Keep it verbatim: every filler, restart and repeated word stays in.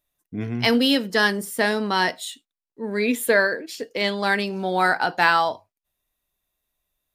Mm-hmm. And we have done so much research in learning more about